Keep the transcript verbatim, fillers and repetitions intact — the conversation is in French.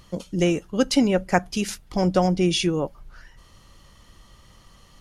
les retenir captifs pendant des jours.